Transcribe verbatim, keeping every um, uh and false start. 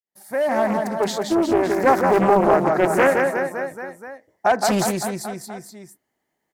והנתפשטו בהכרח במורד כזה, עד שיסט.